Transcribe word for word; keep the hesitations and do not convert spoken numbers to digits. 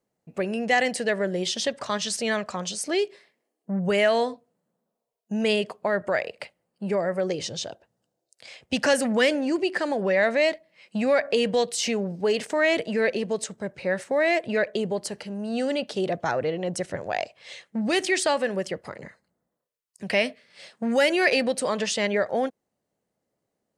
bringing that into their relationship consciously and unconsciously will make or break your relationship. Because when you become aware of it, you're able to wait for it, you're able to prepare for it, you're able to communicate about it in a different way with yourself and with your partner. Okay? When you're able to understand your own